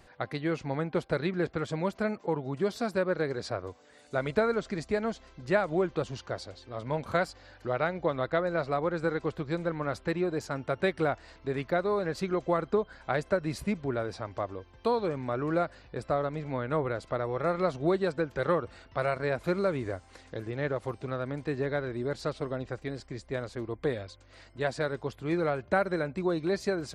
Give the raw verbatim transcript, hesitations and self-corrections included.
aquellos momentos terribles, pero se muestran orgullosas de haber regresado. La mitad de los cristianos ya ha vuelto a sus casas. Las monjas lo harán cuando acaben las labores de reconstrucción del monasterio de Santa Tecla, dedicado en el siglo cuarto a esta discípula de San Pablo. Todo en Malula está ahora mismo en obras para borrar las huellas del terror, para rehacer la vida. El dinero, afortunadamente, llega de diversas organizaciones cristianas europeas. Ya se ha reconstruido el altar de la antigua iglesia del